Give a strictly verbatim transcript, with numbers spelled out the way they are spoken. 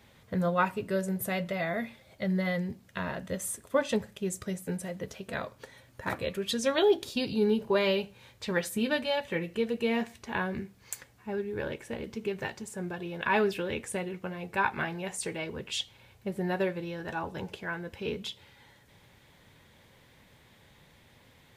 and the locket goes inside there, and then uh, this fortune cookie is placed inside the takeout package, which is a really cute, unique way to receive a gift or to give a gift. Um, I would be really excited to give that to somebody, and I was really excited when I got mine yesterday, which is another video that I'll link here on the page.